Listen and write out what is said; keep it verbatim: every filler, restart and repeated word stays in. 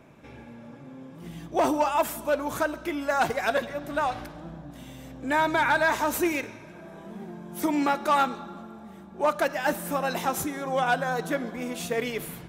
وهو أفضل خلق الله على الإطلاق، نام على حصير ثم قام وقد أثر الحصير على جنبه الشريف.